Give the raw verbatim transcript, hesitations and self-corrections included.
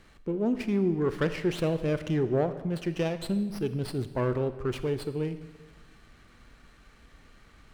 "But won't you refresh yourself after your walk, Mister Jackson?" said Missus Bardell persuasively.